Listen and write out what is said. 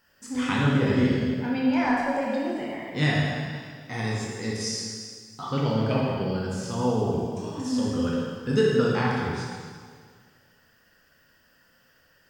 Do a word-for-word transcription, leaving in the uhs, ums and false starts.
I know the idea. I mean, yeah, that's what they do there. Yeah, and it's it's a little uncomfortable, and it's so oh, it's so Mhm. good. The the the actors